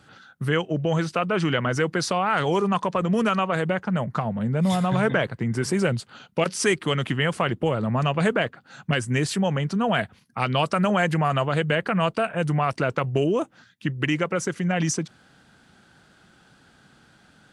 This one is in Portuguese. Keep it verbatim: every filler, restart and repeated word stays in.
ver o bom resultado da Júlia. Mas aí o pessoal, ah, ouro na Copa do Mundo é a nova Rebeca? Não, calma, ainda não é a nova Rebeca, tem dezesseis anos. Pode ser que o ano que vem eu fale, pô, ela é uma nova Rebeca. Mas neste momento não é. A nota não é de uma nova Rebeca, a nota é de uma atleta boa que briga para ser finalista de...